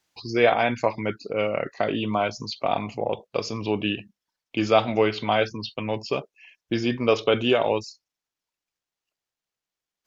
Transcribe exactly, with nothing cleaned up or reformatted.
sehr einfach mit äh, K I meistens beantworten. Das sind so die, die Sachen, wo ich es meistens benutze. Wie sieht denn das bei dir aus?